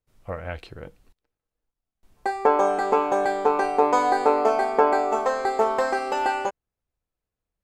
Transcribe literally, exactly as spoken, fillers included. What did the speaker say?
are accurate.